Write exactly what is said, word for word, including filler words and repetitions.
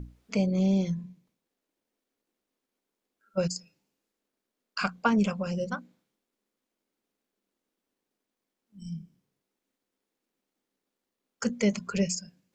그때는 그거였어요. 각반이라고 해야 되나? 네. 그때도 그랬어요.